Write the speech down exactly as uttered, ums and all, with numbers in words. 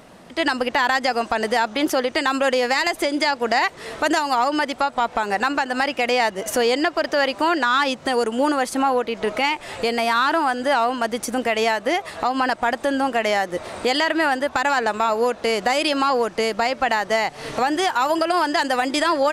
நம்மக்கிட்ட அராஜகம் பண்ணுது அப்படின்னு சொல்லிட்டு நம்மளுடைய வேலை செஞ்சால் கூட வந்து அவங்க அவமதிப்பாக பார்ப்பாங்க. நம்ம அந்த மாதிரி கிடையாது. ஸோ என்னை பொறுத்த வரைக்கும் நான் இத்தனை ஒரு மூணு வருஷமாக ஓட்டிகிட்ருக்கேன். என்னை யாரும் வந்து அவமதிச்சதும் கிடையாது, அவமானப்படுத்துனதும் கிடையாது. எல்லாருமே வந்து பரவாயில்லம்மா ஓட்டு, தைரியமாக ஓட்டு, பயப்படாத, வந்து அவங்களும் வந்து அந்த வண்டி தான் ஓட்டு